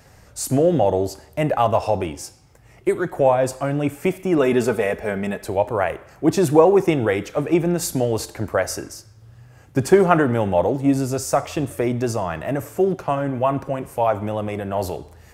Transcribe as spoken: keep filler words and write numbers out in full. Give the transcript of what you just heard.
small models, and other hobbies. It requires only fifty litres of air per minute to operate, which is well within reach of even the smallest compressors. The two hundred millimeter model uses a suction feed design and a full cone one point five millimeter nozzle,